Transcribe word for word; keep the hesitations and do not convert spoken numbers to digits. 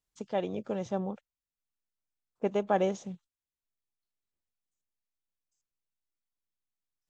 ese cariño y con ese amor. ¿Qué te parece?